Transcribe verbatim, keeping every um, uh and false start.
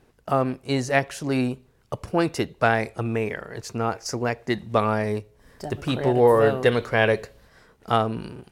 um, is actually appointed by a mayor. It's not selected by the people or vote. Democratic um,